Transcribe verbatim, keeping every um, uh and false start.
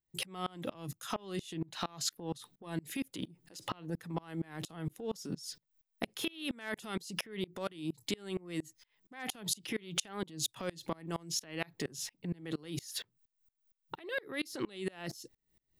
command of Coalition Task Force one fifty as part of the Combined Maritime Forces, a key maritime security body dealing with maritime security challenges posed by non-state actors in the Middle East. I note recently that